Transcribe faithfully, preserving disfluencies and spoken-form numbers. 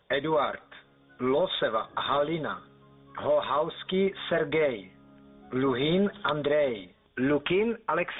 Eduard, Loseva Halina, Holhausky Sergej, Luhin Andrej, Lukin Alexej.